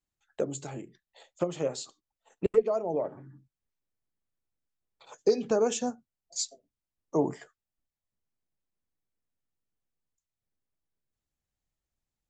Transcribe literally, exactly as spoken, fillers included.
ده مستحيل، فمش هيحصل. نرجع لموضوعنا. انت يا باشا قول.